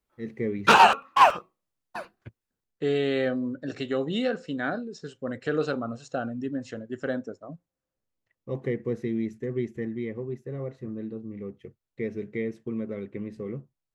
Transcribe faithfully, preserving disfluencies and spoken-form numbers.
El que viste. Eh, el que yo vi al final, se supone que los hermanos estaban en dimensiones diferentes, ¿no? Ok, pues si viste, viste el viejo, viste la versión del dos mil ocho, que es el que es Full Metal Alchemist solo.